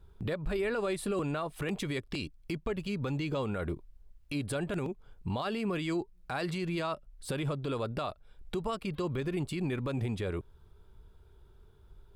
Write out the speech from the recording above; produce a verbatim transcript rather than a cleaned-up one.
డెబ్బై ఏళ్ల వయసులో ఉన్న ఫ్రెంచ్ వ్యక్తి ఇప్పటికీ బందీగా ఉన్నాడు. ఈ జంటను మాలి మరియు అల్జీరియా సరిహద్దుల వద్ద తుపాకీతో బెదిరించి నిర్బంధించారు.